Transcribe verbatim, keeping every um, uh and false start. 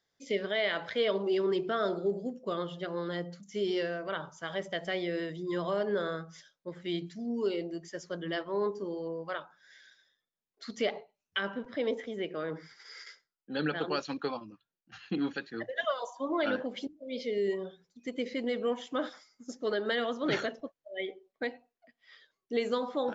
C'est vrai, après, on, et on n'est pas un gros groupe, quoi, hein. Je veux dire, on a tout est, euh, voilà, ça reste à taille euh, vigneronne, hein. On fait tout, et de- que ça soit de la vente, au, voilà, tout est à peu près maîtrisé quand même. Même la Alors, nous- préparation de commandes. Vous faites que vous. en ce moment, et le Ouais. confinement, oui, j'ai- tout était fait de mes blanches mains, parce qu'on a malheureusement, on n'a pas trop travaillé. Ouais. Les enfants